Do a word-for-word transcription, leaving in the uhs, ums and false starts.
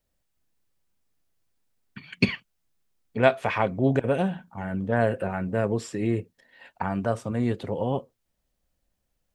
لا، في حجوجة بقى عندها عندها بص ايه، عندها صينية رقاق.